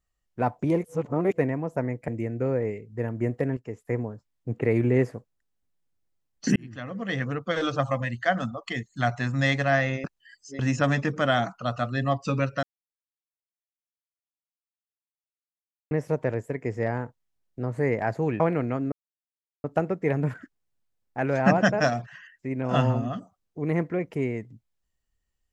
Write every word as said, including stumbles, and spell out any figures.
La piel solo lo tenemos también cambiando de, del ambiente en el que estemos. Increíble eso. Sí, claro, por ejemplo, pues los afroamericanos, ¿no? Que la tez negra es precisamente para tratar de no absorber tanto. Un extraterrestre que sea, no sé, azul. Ah, bueno, no, no, no tanto tirando a lo de Avatar, sino Ajá. un ejemplo de que